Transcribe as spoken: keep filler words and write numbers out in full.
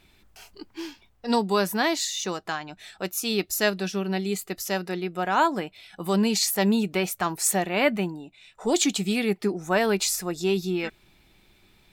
Ну, бо знаєш що, Таню, оці псевдожурналісти, псевдоліберали, вони ж самі десь там всередині хочуть вірити у велич своєї